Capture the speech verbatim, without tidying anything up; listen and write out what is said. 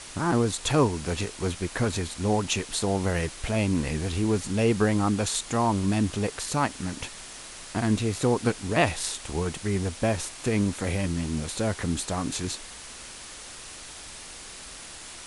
I was told that it was because his lordship saw very plainly that he was labouring under strong mental excitement, and he thought that rest would be the best thing for him in the circumstances.